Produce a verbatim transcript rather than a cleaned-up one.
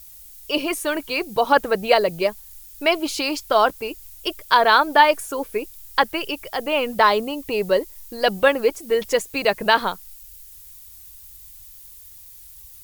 ਇਹ ਸੁਣ ਕੇ ਬਹੁਤ ਵਧੀਆ ਲੱਗਿਆ! ਮੈਂ ਵਿਸ਼ੇਸ਼ ਤੌਰ 'ਤੇ ਇੱਕ ਆਰਾਮਦਾਇਕ ਸੋਫੇ ਅਤੇ ਇੱਕ ਅਧਿਐਨ ਡਾਇਨਿੰਗ ਟੇਬਲ ਲੱਭਣ ਵਿੱਚ ਦਿਲਚਸਪੀ ਰੱਖਦਾ ਹਾਂ।